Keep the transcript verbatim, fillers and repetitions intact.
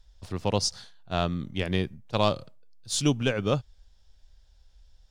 في الفرص. يعني ترى اسلوب لعبه